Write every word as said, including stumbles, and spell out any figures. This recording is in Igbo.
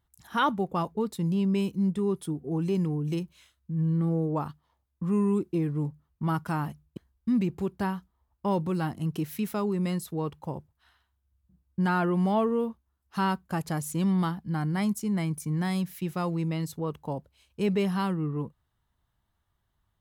Ha bụkwa otu n'ime ndị otu ole na ole n'ụwa ruru eru maka mbipụta ọ bụla nke FIFA Women's World Cup, na arụmọrụ ha kachasị mma na nineteen ninety-nine FIFA Women's World Cup ebe ha ruru